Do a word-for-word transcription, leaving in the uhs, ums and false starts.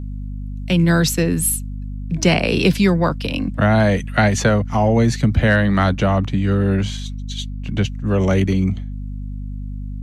a nurse's day if you're working. Right, right. So always comparing my job to yours, just, just relating